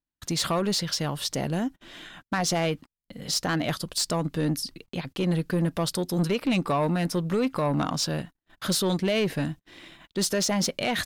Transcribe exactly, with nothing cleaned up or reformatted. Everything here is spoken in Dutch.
die scholen zichzelf stellen. Maar zij staan echt op het standpunt, ja, kinderen kunnen pas tot ontwikkeling komen en tot bloei komen als ze gezond leven. Dus daar zijn ze echt